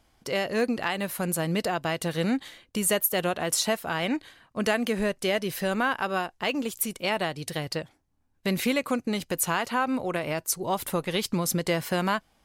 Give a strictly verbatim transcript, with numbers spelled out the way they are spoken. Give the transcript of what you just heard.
er irgendeine von seinen Mitarbeiterinnen, die setzt er dort als Chef ein und dann gehört der die Firma, aber eigentlich zieht er da die Drähte. Wenn viele Kunden nicht bezahlt haben oder er zu oft vor Gericht muss mit der Firma,